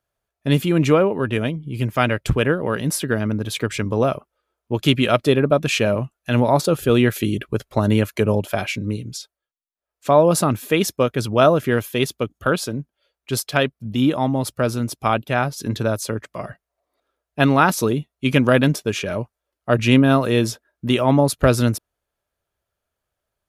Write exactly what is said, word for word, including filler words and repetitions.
And if you enjoy what we're doing, you can find our Twitter or Instagram in the description below. We'll keep you updated about the show, and we'll also fill your feed with plenty of good old-fashioned memes. Follow us on Facebook as well if you're a Facebook person. Just type The Almost Presidents Podcast into that search bar. And lastly, you can write into the show. Our Gmail is the almost presidents